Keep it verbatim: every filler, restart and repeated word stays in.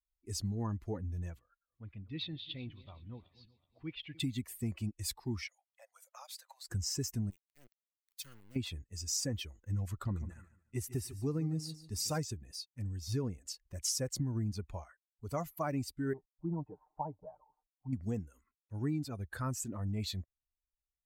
is more important than ever. When conditions change without notice, quick strategic thinking is crucial, and with obstacles consistently, determination is essential in overcoming them. It's this willingness, decisiveness, and resilience that sets Marines apart. With our fighting spirit, we don't just fight battles, we win them. Marines are the constant our nation